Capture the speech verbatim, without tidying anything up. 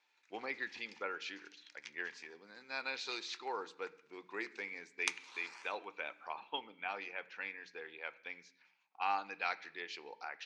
will make your team better shooters. I can guarantee that. And not necessarily scorers, but the great thing is they, they've dealt with that problem, and now you have trainers there. You have things on the Doctor Dish that will actually